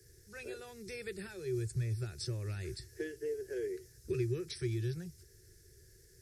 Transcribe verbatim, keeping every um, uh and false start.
Bring along David Howie with me, if that's all right. Who's David Howie? Well, he works for you, doesn't he?